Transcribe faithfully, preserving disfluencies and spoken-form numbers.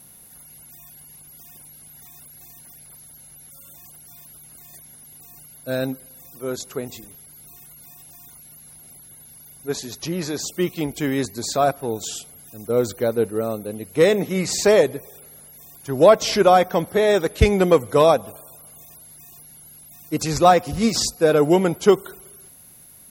And verse twenty. This is Jesus speaking to his disciples and those gathered around. And again he said, "To what should I compare the kingdom of God? It is like yeast that a woman took